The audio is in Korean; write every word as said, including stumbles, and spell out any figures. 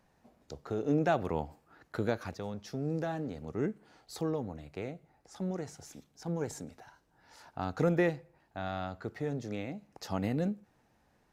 또 그 응답으로 그가 가져온 중단 예물을 솔로몬에게 선물했었, 선물했습니다. 아, 그런데 아, 그 표현 중에 전에는